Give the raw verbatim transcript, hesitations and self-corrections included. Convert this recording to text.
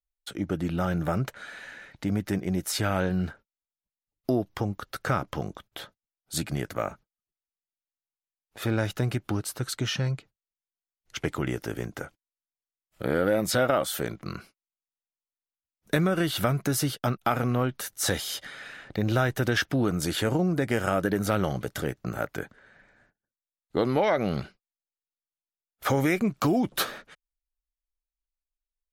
über die Leinwand, die mit den Initialen O K signiert war. »Vielleicht ein Geburtstagsgeschenk?« spekulierte Winter. »Wir werden's herausfinden.« Emmerich wandte sich an Arnold Zech, den Leiter der Spurensicherung, der gerade den Salon betreten hatte. »Guten Morgen.« »Vorwegen gut.